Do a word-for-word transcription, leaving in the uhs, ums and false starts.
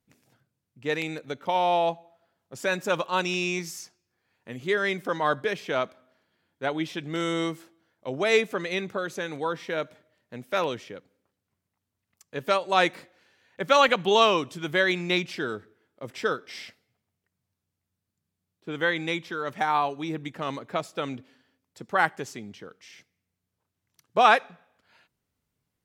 getting the call, a sense of unease, and hearing from our bishop that we should move away from in-person worship and fellowship. It felt like it felt like a blow to the very nature of church, to the very nature of how we had become accustomed to practicing church. But